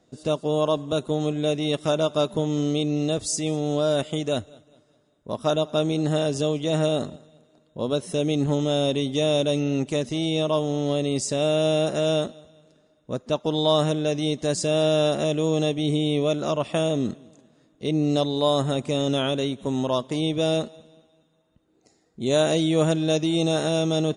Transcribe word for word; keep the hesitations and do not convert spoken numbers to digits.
اتقوا ربكم الذي خلقكم من نفس واحدة وخلق منها زوجها وبث منهما رجالا كثيرا ونساء واتقوا الله الذي تساءلون به والأرحام إن الله كان عليكم رقيبا يا أيها الذين آمنوا